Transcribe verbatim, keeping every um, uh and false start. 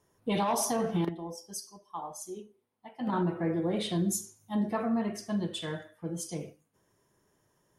It also handles fiscal policy, economic regulations, and government expenditure for the state.